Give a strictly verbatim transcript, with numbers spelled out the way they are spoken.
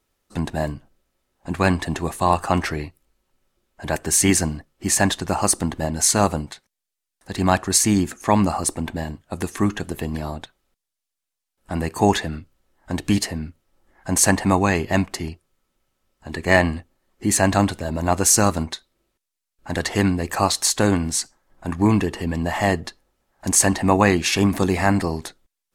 and men, and went into a far country. And at the season he sent to the husbandmen a servant, that he might receive from the husbandmen of the fruit of the vineyard. And they caught him, and beat him, and sent him away empty. And again he sent unto them another servant, and at him they cast stones, and wounded him in the head, and sent him away shamefully handled.